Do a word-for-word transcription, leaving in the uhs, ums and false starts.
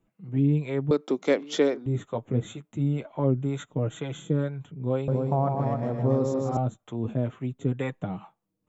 Being able to capture this complexity, all these conversations going on enables us to have richer data.